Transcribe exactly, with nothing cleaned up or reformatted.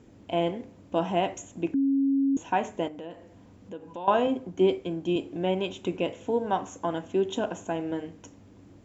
And, perhaps because of his high standard, the boy did indeed manage to get full marks on a future assignment.